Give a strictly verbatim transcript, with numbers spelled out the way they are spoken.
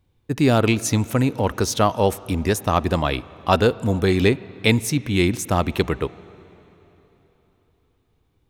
ആയിരത്തിയാറിൽ symphony orchestra of India സ്ഥാപിതമായി, അത് മുംബൈയിലെ N C P എയിൽ സ്ഥാപിക്കപ്പെട്ടു.